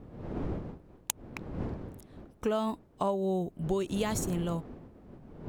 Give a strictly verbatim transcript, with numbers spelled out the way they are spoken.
Klong owo bo iya sen lo